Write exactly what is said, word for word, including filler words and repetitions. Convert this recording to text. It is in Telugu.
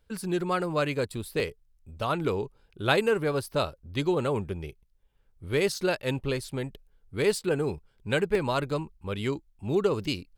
వెసెల్స్ నిర్మాణం వారీగా చూస్తే, దాన్లో లైనర్ వ్యవస్థ దిగువన ఉంటుంది, వేస్ల ఎంప్లేస్మెంట్, వేస్లను నడిపే మార్గం మరియు మూడవది